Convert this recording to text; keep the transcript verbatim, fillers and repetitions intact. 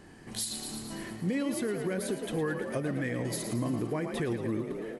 Males are aggressive toward other males among the whitetail group,